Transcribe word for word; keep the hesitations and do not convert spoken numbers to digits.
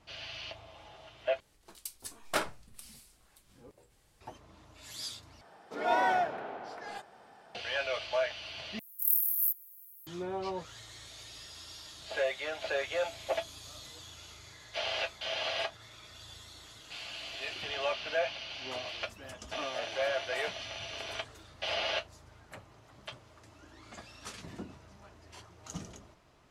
No. Say again, say again. Any luck today? Well, it's bad. Oh, it's bad, are you?